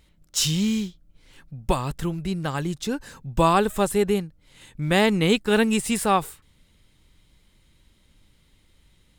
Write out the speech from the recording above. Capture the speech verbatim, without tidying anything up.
छी, बाथरूम दी नाली च बाल फसे दे न। में नेईं करङ इस्सी साफ।